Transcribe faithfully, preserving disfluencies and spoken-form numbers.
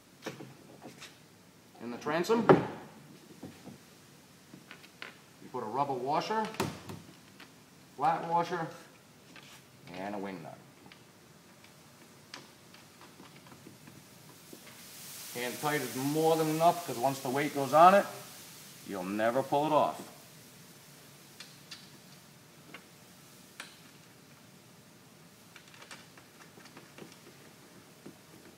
In the transom, you put a rubber washer, flat washer, and a wing nut. Hand tight is more than enough, because once the weight goes on it, you'll never pull it off.